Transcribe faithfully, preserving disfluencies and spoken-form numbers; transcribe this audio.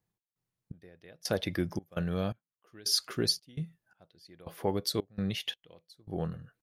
Der derzeitige Gouverneur Chris Christie hat es jedoch vorgezogen, nicht dort zu wohnen.